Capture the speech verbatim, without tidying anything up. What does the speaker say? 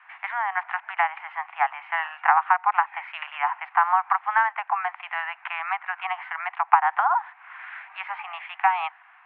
Es uno de nuestros pilares esenciales, el trabajar por la accesibilidad. Estamos profundamente convencidos de que el metro tiene que ser metro para todos y eso significa en